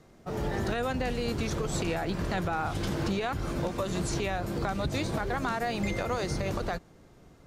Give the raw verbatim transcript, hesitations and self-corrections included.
დღევანდელი დისკუსია იქნება დიახ, ოპოზიცია გამოდის, მაგრამ არა იმიტომ, რომ ესე იყო